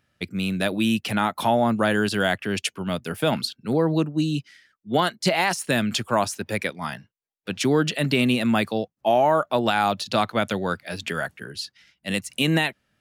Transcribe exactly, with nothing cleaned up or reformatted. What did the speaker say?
mean that we cannot call on writers or actors to promote their films, nor would we want to ask them to cross the picket line. But George and Danny and Michael are allowed to talk about their work as directors. And it's in that